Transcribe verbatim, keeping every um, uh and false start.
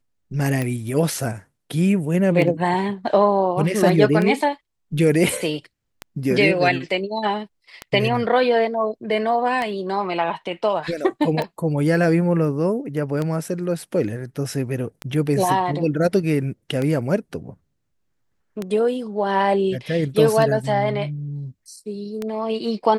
Maravillosa. Qué buena película. ¿verdad? Oh, Con esa no, yo con lloré, esa, lloré, sí, yo lloré, pero igual tenía, tenía un bueno. rollo de, no, de Nova y no, me la gasté toda. Bueno, como, como ya la vimos los dos, ya podemos hacer los spoilers. Entonces, pero yo pensé todo Claro, el rato que, que había muerto, po, yo igual, ¿cachai? yo Entonces igual, era o sea, en e- como. sí, no, y, y